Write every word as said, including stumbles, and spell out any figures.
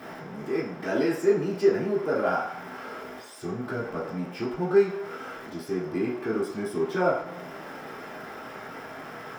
ये गले से नीचे नहीं उतर रहा। सुनकर पत्नी चुप हो गई, जिसे देखकर उसने सोचा